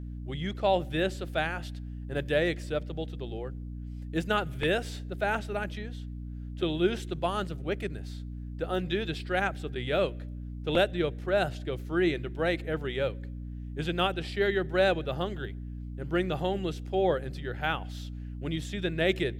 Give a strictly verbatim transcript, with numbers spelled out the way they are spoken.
Will you call this a fast and a day acceptable to the Lord? Is not this the fast that I choose? To loose the bonds of wickedness, to undo the straps of the yoke, to let the oppressed go free, and to break every yoke? Is it not to share your bread with the hungry and bring the homeless poor into your house? When you see the naked,